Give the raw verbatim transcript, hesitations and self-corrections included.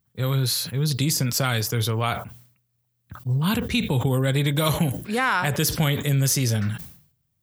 it was it was decent size. There's a lot, a lot of people who are ready to go. Yeah. At this point in the season.